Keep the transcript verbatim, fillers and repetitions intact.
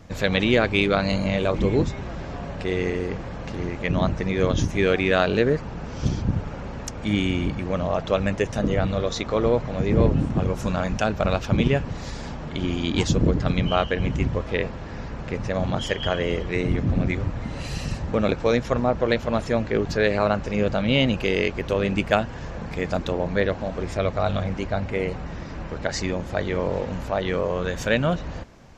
Enfermería que iban en el autobús, que, que, que no han tenido, han sufrido heridas leves. Y, y bueno, actualmente están llegando los psicólogos, como digo, algo fundamental para las familias, y, y eso pues también va a permitir pues que, que estemos más cerca de, de ellos, como digo. Bueno, les puedo informar por la información que ustedes habrán tenido también, y que, que todo indica, que tanto bomberos como policía local nos indican que, pues, que ha sido un fallo, un fallo de frenos.